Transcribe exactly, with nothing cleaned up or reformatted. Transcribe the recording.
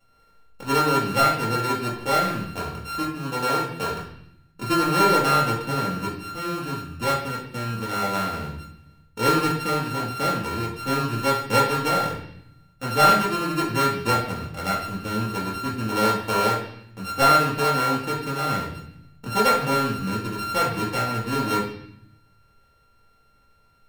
Really, exactly what is your playing time, speaking the Lord's place. If you can live around the sin, it changes definite things in our lives. It doesn't change on Sunday, it changes us every day. And God's going to get very definite about some things that we're seeking the Lord for, and starting for our own Christian lives. And so that brings me to the subject I want to deal with